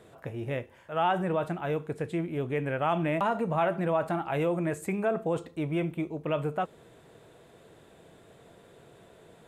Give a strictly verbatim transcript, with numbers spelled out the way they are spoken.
कही है। राज्य निर्वाचन आयोग के सचिव योगेंद्र राम ने कहा कि भारत निर्वाचन आयोग ने सिंगल पोस्ट ईवीएम की उपलब्धता